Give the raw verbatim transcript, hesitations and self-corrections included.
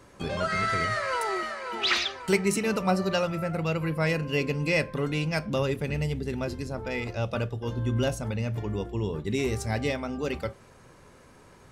Klik di sini untuk masuk ke dalam event terbaru Free Fire Dragon Gate. Perlu diingat bahwa event ini hanya bisa dimasuki sampai uh, pada pukul tujuh belas sampai dengan pukul dua puluh. Jadi sengaja emang gue record